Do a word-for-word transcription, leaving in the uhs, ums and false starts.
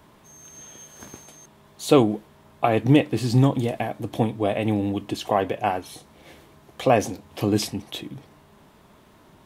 So, I admit this is not yet at the point where anyone would describe it as pleasant to listen to.